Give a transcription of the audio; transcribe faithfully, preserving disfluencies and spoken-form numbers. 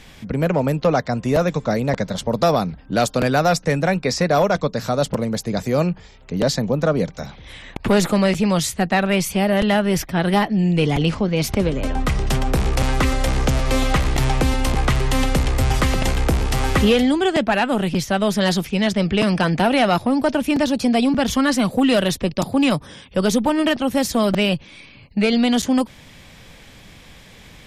En primer momento la cantidad de cocaína que transportaban. Las toneladas tendrán que ser ahora cotejadas por la investigación, que ya se encuentra abierta. Pues como decimos, esta tarde se hará la descarga del alijo de este velero. Y el número de parados registrados en las oficinas de empleo en Cantabria bajó en cuatrocientas ochenta y una personas en julio respecto a junio, lo que supone un retroceso de del menos uno